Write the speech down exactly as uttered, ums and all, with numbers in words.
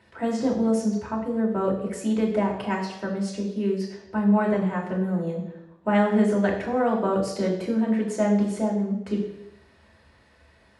President Wilson's popular vote exceeded that cast for Mister Hughes by more than half a million, while his electoral vote stood two hundred seventy-seven to